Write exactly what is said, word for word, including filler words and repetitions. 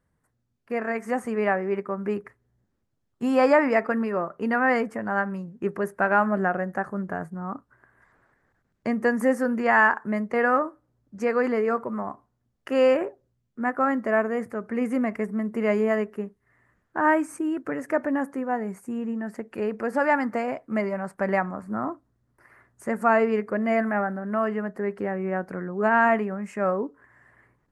que Rex ya se iba a ir a vivir con Vic. Y ella vivía conmigo y no me había dicho nada a mí. Y pues pagábamos la renta juntas, ¿no? Entonces un día me entero, llego y le digo como, ¿qué? Me acabo de enterar de esto, please dime que es mentira. Y ella de que, ay, sí, pero es que apenas te iba a decir y no sé qué. Y pues obviamente medio nos peleamos, ¿no? Se fue a vivir con él, me abandonó, yo me tuve que ir a vivir a otro lugar y un show.